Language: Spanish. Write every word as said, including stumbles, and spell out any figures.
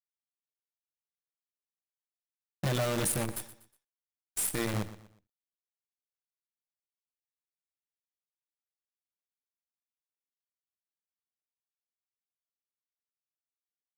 El adolescente. Sí.